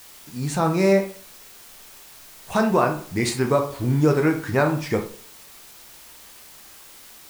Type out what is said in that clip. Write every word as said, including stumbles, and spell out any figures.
이상의 환관 내시들과 궁녀들을 그냥 죽였